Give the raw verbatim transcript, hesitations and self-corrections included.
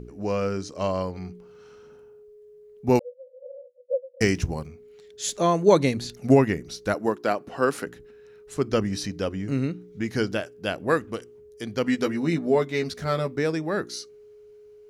was um, well, age one. Um, War Games. War Games. That worked out perfect for W C W mm-hmm. because that, that worked. But in W W E, War Games kind of barely works.